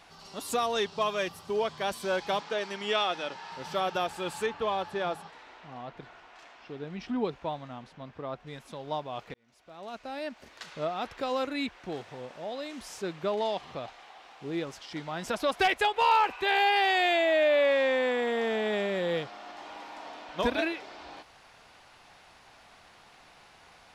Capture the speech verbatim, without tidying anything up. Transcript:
Nu, Salī paveic to, kas kapteinim jādara šādās situācijās. Ātri. Šodien viņš ļoti pamanāms, manuprāt, viens no labākajiem spēlētājiem. Atkal ar ripu. Olimps Galoha. Lieliski šī maiņas sastos teica un vārti! Nu, Tri...